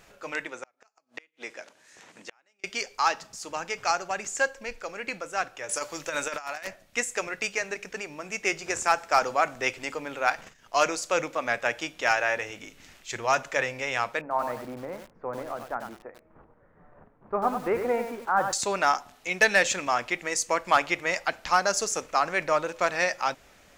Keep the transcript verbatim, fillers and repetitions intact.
Community बाजार का update लेकर जानेंगे कि आज सुबह के कारोबारी सत्र में कम्युनिटी बाजार कैसा खुलता नजर आ रहा है, किस कम्युनिटी के अंदर कितनी मंदी तेजी के साथ कारोबार देखने को मिल रहा है और उस पर रूपा मेहता की क्या राय रहेगी। शुरुआत करेंगे यहाँ पे नॉन एग्री में सोने और चांदी से। तो हम देख रहे हैं कि आज सोना इंटरनेशनल मार्केट में स्पॉट मार्केट में अठारह सौ सत्तानवे डॉलर पर है।